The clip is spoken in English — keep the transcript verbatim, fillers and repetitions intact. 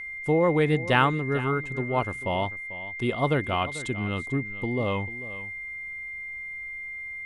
Thor waded down the river to the waterfall. The other gods stood in a group below.